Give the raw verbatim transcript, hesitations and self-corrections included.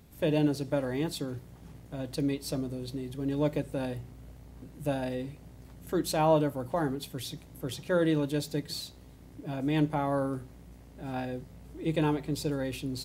fit in as a better answer uh, to meet some of those needs. When you look at the the fruit salad of requirements for sec for security, logistics, uh, manpower, uh, economic considerations,